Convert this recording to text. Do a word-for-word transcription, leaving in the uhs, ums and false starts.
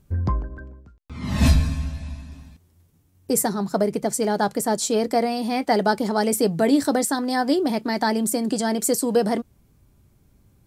इस अहम खबर की तफसीलात आपके साथ शेयर कर रहे हैं। तलबा के हवाले से बड़ी खबर सामने आ गई। महकमा तालीम सिंध की जानिब से सूबे भर